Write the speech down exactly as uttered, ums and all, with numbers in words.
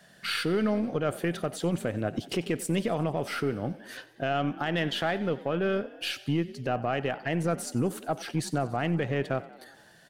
Schönung oder Filtration verhindert. Ich klicke jetzt nicht auch noch auf Schönung. Ähm, eine entscheidende Rolle spielt dabei der Einsatz luftabschließender Weinbehälter